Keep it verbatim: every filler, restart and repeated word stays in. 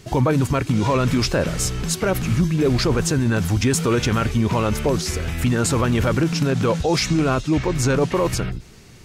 Kombajnów marki New Holland już teraz. Sprawdź jubileuszowe ceny na dwudziestolecie marki New Holland w Polsce. Finansowanie fabryczne do ośmiu lat lub od zero procent.